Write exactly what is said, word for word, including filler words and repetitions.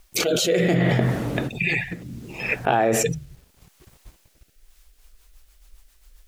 Ok. Ah, c'est